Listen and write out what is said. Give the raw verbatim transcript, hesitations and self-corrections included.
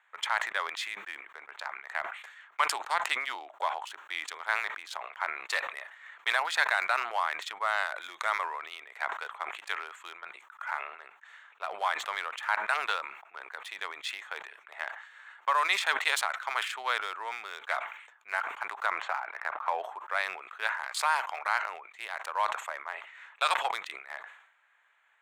รสชาติที่ดาวินชีดื่มอยู่เป็นประจำนะครับมันถูกทอดทิ้งอยู่กว่าหกสิบปีจนกระทั่งในปีสองพันเจ็ดเนี่ยมีนักวิชาการด้านไวน์ที่ชื่อว่าลูก้ามาโรนีนะครับเกิดความคิดจะรื้อฟื้นมันอีกครั้งหนึ่งและไวน์ต้องมีรสชาติดั้งเดิมเหมือนกับที่ดาวินชีเคยดื่มนะฮะมาโรนีใช้วิทยาศาสตร์เข้ามาช่วยโดยร่วมมือกับนักพันธุกรรมศาสตร์นะครับเขาขุดไร่องุ่นเพื่อหาซากของรากองุ่นที่อาจจะรอดจากไฟไหม้แล้วก็พบจริงๆนะฮะ